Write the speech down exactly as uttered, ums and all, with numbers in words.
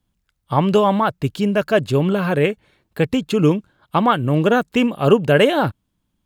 ᱟᱢ ᱫᱚ ᱟᱢᱟᱜ ᱛᱤᱠᱤᱱ ᱫᱟᱠᱟ ᱡᱚᱢ ᱞᱟᱦᱟᱨᱮ ᱠᱟᱹᱴᱤᱡ ᱪᱩᱞᱩᱝ ᱟᱢᱟᱜ ᱱᱚᱝᱨᱟ ᱛᱤᱢ ᱟᱹᱨᱩᱵ ᱫᱟᱲᱮᱭᱟᱜᱼᱟ ?